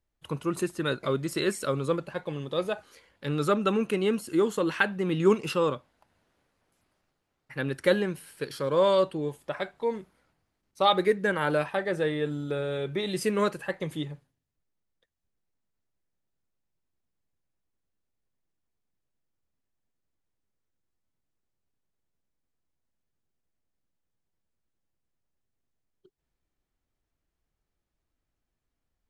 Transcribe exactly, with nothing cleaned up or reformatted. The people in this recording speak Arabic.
كنترول سيستم او الدي سي اس او نظام التحكم المتوزع. النظام ده ممكن يمس يوصل لحد مليون اشاره. احنا بنتكلم في اشارات وفي تحكم صعب جدا على حاجه زي البي ال سي ان هو تتحكم فيها.